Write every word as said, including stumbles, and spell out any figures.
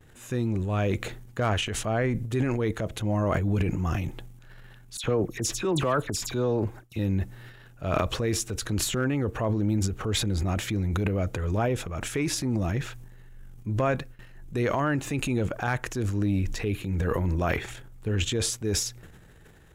thing like, gosh, if I didn't wake up tomorrow, I wouldn't mind. So it's still dark. It's still in uh, a place that's concerning, or probably means the person is not feeling good about their life, about facing life, but they aren't thinking of actively taking their own life. There's just this